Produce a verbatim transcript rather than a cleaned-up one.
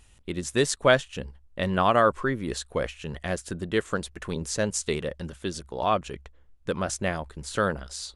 It is this question, and not our previous question as to the difference between sense data and the physical object, that must now concern us.